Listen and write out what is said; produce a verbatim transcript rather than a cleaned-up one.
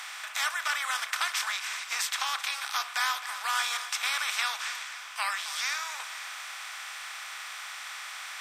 Everybody around the country is talking about Ryan Tannehill. Are you